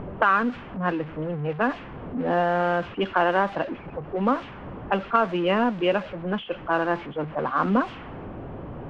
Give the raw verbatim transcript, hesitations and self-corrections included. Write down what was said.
طعن مهلسين هذا في قرارات رئيس الحكومة القاضية برفض نشر قرارات الجلسة العامة